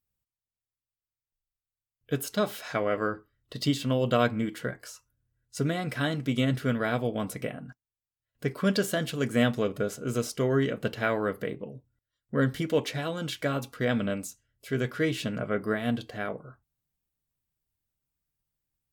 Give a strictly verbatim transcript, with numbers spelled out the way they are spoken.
It's tough, however, to teach an old dog new tricks, so mankind began to unravel once again. The quintessential example of this is the story of the Tower of Babel, wherein people challenged God's preeminence through the creation of a grand tower.